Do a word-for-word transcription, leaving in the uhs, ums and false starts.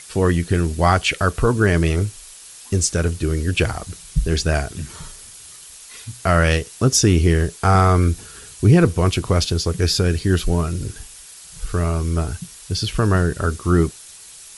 for you can watch our programming instead of doing your job. There's that. All right, let's see here. Um, we had a bunch of questions. Like I said, here's one from, uh, this is from our, our group.